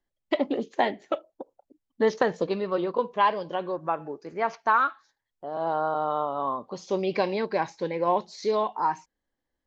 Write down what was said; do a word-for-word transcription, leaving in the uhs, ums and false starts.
Nel senso nel senso che mi voglio comprare un drago barbuto. In realtà, ehm, questo amico mio che ha sto negozio ha